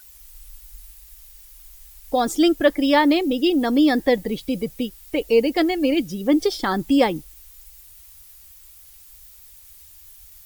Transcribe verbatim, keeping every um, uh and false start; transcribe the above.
Counselling प्रक्रिया ने मिगी नमीं अंतर्दृश्टि दित्ती ते एह्दे कन्नै मेरे जीवन च शांति आई।